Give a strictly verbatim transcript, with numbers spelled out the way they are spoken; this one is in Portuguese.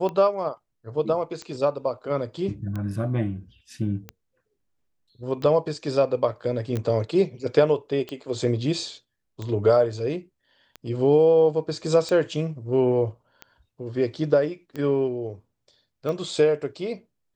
Vou dar uma, eu vou dar uma pesquisada bacana aqui. Analisar bem, sim. Vou dar uma pesquisada bacana aqui então aqui. Até anotei aqui que você me disse os lugares aí e vou, vou pesquisar certinho. Vou, vou ver aqui daí eu dando certo aqui.